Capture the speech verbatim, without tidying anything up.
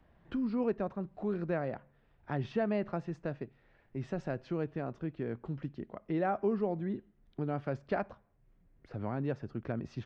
toujours été en train de courir derrière, à jamais être assez staffé. Et ça, ça a toujours été un truc euh, compliqué, quoi. Et là, aujourd'hui, on est dans la phase quatre. Ça veut rien dire ces trucs-là, mais si je